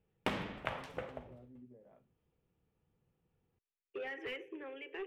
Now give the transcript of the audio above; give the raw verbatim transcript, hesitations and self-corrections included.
E às vezes não liberado.